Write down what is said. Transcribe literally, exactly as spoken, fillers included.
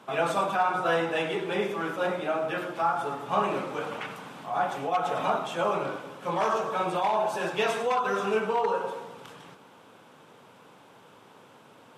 You know, sometimes they, they get me through things, you know, different types of hunting equipment. All right, you watch a hunt show and a commercial comes on and says, guess what? There's a new bullet.